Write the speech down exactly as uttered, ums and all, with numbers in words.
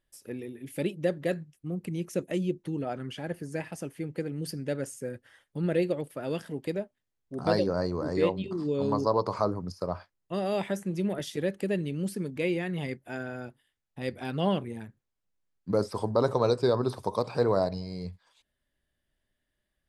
ال- ال- الفريق ده بجد ممكن يكسب اي بطولة. انا مش عارف ازاي حصل فيهم كده الموسم ده، بس هم رجعوا في اواخره كده وبدأوا ايوه ايوه يفوقوا ايوه، تاني هم هم و... و... ظبطوا حالهم الصراحه. اه اه حاسس ان دي مؤشرات كده ان الموسم الجاي يعني هيبقى هيبقى نار يعني. بس خد بالك هم دلوقتي بيعملوا صفقات حلوه يعني.